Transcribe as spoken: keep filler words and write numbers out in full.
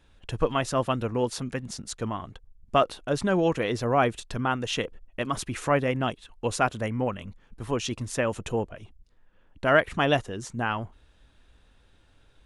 to put myself under Lord Saint Vincent's command. But as no order is arrived to man the ship, it must be Friday night or Saturday morning before she can sail for Torbay. Direct my letters now